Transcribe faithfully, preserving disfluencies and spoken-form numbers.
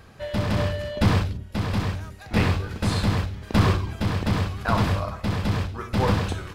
Maintenance. Alpha, report to